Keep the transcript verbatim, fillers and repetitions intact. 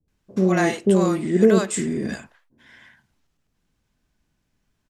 我捕来做娱乐娱乐剧，剧。